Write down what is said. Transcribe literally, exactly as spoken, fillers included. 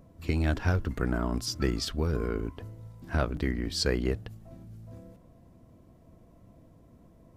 Looking at how to pronounce this word, how do you say it?